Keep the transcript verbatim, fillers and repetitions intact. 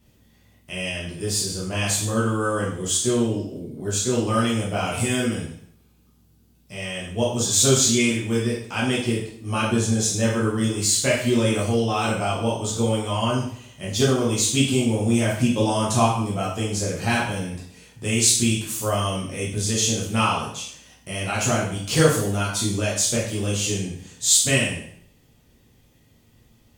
And this is a mass murderer, and we're still we're still learning about him and and what was associated with it. I make it my business never to really speculate a whole lot about what was going on. And generally speaking, when we have people on talking about things that have happened, they speak from a position of knowledge. And I try to be careful not to let speculation spin.